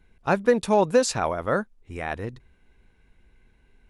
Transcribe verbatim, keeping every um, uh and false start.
"I've been told this, however," he added.